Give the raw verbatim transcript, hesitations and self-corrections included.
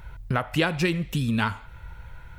La Piagentina.